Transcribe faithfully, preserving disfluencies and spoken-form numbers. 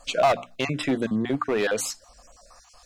up into the nucleus